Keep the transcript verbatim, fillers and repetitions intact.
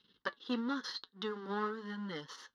But he must do more than this.